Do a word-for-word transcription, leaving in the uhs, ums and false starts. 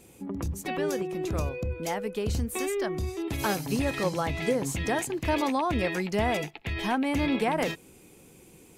stability control, navigation system. A vehicle like this doesn't come along every day. Come in and get it.